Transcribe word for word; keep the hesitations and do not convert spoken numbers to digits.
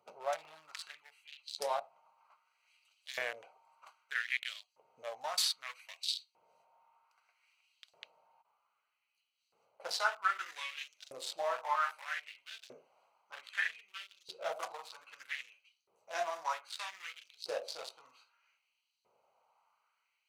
right in the single feed slot, and there you go. No muss, no fuss. Cassette ribbon loading and the smart R F I D ribbon make changing ribbons effortless and convenient, and unlike some ribbon cassette systems,